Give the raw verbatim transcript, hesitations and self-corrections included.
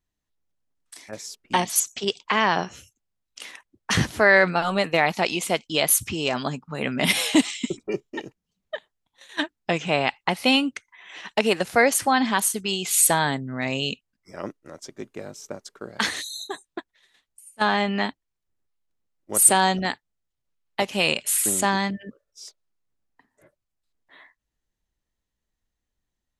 S P. S P F. For a moment there, I thought you said E S P. I'm like, wait a minute. Okay, I think, okay, the first one has to be sun, right? Yeah, that's a good guess. That's correct. Sun, What's a sun. Okay, stream sun. begin with?